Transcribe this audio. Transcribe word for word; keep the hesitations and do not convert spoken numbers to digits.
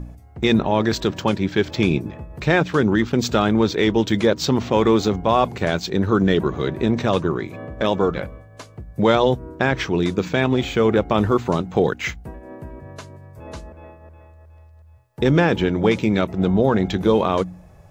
In August of twenty fifteen, Catherine Riefenstein was able to get some photos of bobcats in her neighborhood in Calgary, Alberta. Well, actually the family showed up on her front porch. Imagine waking up in the morning to go out,